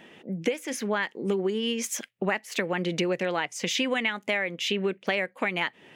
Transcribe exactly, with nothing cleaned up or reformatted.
This is what Louise Webster wanted to do with her life. So she went out there and she would play her cornet.